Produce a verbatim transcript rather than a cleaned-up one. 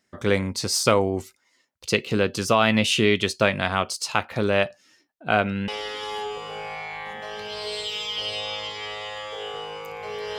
struggling to solve a particular design issue, just don't know how to tackle it. Um,